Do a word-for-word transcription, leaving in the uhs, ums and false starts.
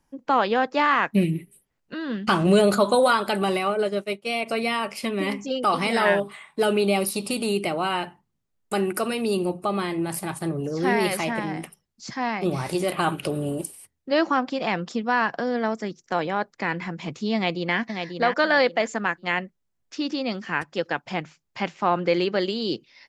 ต่อยอดยากอืมอืมผังเมืองเขาก็วางกันมาแล้วเราจะไปแก้ก็ยากใช่ไหมจริงๆต่อให้เราอีกอย่างเรามีแนวคิดที่ดีแต่ว่ามันก็ไม่มีงบประมาณมาสนับสนุนหรือใช่ไม่มีใครใช่เป็นใช่ หัวที่จะทำตรงนี้ด้วยความคิดแอมคิดว่าเออเราจะต่อยอดการทำแผนที่ยังไงดีนะเราก็เลยไปสมัครงานที่ที่หนึ่งค่ะเกี่ยวกับแพลตแพลตฟอร์ม Delivery